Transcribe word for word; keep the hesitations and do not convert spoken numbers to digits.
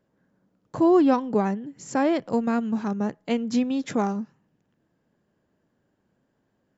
Koh Yong Guan Syed Omar Mohamed and Jimmy Chua